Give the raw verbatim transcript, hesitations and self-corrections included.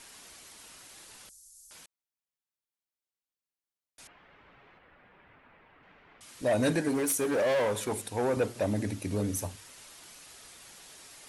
لا، نادي الرجال السري اه شفت، هو ده بتاع ماجد الكدواني صح.